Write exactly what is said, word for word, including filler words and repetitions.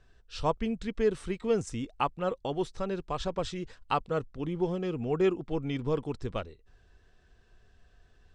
Shopping ট্রিপের frequency আপনার অবস্থানের পাশাপাশি আপনার পরিবহনের মোডের উপর নির্ভর করতে পারে।